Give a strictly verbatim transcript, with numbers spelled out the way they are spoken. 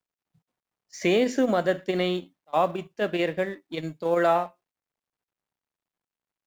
சேசு மதத்தினை ஸ்தாபித்த பேர்கள் என் தோழா